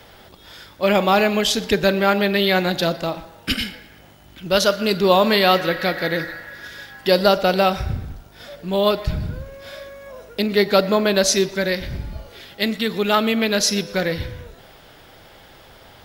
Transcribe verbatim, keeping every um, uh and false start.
और हमारे मुर्शिद के दरमियान में नहीं आना चाहता। बस अपनी दुआओं में याद रखा करें कि अल्लाह ताला मौत इनके कदमों में नसीब करे, इनकी ग़ुलामी में नसीब करे।